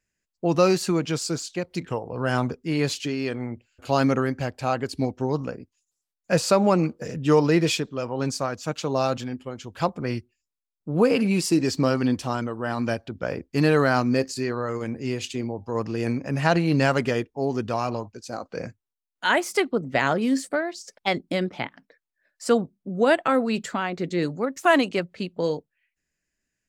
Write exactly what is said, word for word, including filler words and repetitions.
or those who are just so skeptical around E S G and climate or impact targets more broadly. As someone at your leadership level inside such a large and influential company, where do you see this moment in time around that debate, in and around net zero and E S G more broadly? And, and how do you navigate all the dialogue that's out there? I stick with values first and impact. So what are we trying to do? We're trying to give people